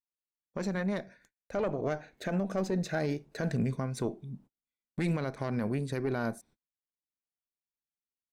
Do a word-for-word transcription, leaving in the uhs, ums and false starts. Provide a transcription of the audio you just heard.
เพราะฉะนั้นเนี่ยถ้าเราบอกว่าฉันต้องเข้าเส้นชัยฉันถึงมีความสุขวิ่งมาราธอนเนี่ยวิ่งใช้เวลา